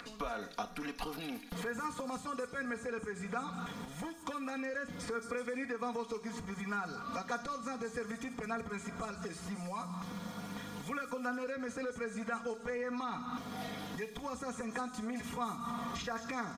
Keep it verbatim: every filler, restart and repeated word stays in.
parle à tous les prévenus. Faisant sommation de peine, Monsieur le Président, vous condamnerez ce prévenu devant votre justice tribunal à quatorze ans de servitude pénale principale et six mois. Vous le condamnerez, Monsieur le Président, au paiement de trois cent cinquante mille francs chacun